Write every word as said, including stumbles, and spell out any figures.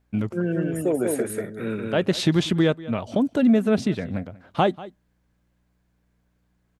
うん、そうですよね。大体渋々やるのは本当に珍しいじゃん。なんか、はい。